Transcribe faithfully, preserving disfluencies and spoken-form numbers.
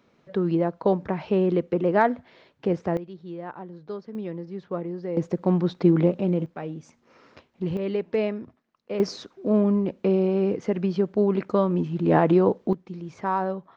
Tu Vida compra G L P Legal, que está dirigida a los doce millones de usuarios de este combustible en el país. El G L P es un eh, servicio público domiciliario utilizado